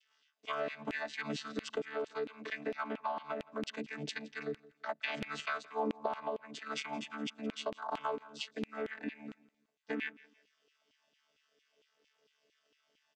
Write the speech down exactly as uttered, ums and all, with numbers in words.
Jeg synes, det skal være fred omkring det her med varme. Man skal gentænke det. At det findes fastgående varme og ventilationsløsninger, så der er anderledes end øh, det.